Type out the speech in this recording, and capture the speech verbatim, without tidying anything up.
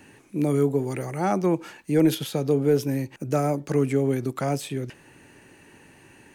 nove ugovore o radu i oni su sad obvezni da prođu ovu edukaciju.